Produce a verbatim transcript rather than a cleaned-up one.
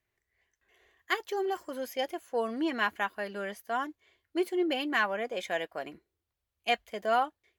از جمله خصوصیات فرمی مفرخ‌های لرستان میتونیم به این موارد اشاره کنیم. ابتدا